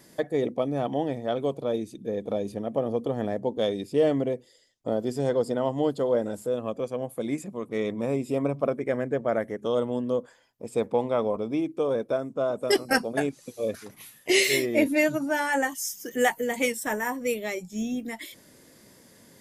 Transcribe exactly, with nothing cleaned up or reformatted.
que el pan de jamón es algo tradici de tradicional para nosotros en la época de diciembre. Cuando tú dices que cocinamos mucho, bueno, ese, nosotros somos felices porque el mes de diciembre es prácticamente para que todo el mundo eh, se ponga gordito de tanta, tanta comida y todo eso. Sí, Es verdad, las, la- las ensaladas de gallina.